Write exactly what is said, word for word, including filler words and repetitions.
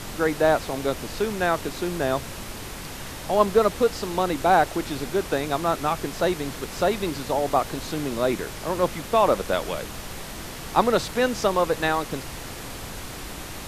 grade that, so I'm going to consume now, consume now. Oh, I'm going to put some money back, which is a good thing. I'm not knocking savings, but savings is all about consuming later. I don't know if you've thought of it that way. I'm going to spend some of it now and consume.